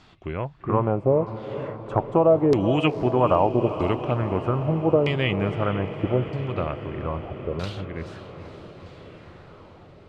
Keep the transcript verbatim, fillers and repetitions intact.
고요. 그러면서 적절하게 우호적 보도가 나오도록 노력하는 것은 홍보라인에 있는 사람의 기본 책무다. 또 이런 답변을 하기로 했습니다.